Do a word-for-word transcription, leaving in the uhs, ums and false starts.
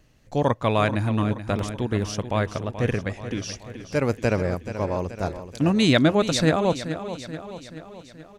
Korkalainen, hän on nyt täällä studiossa paikalla. Tervehdys. Terve, terve ja mukava olla täällä. No niin, ja me voitaisiin aloittaa.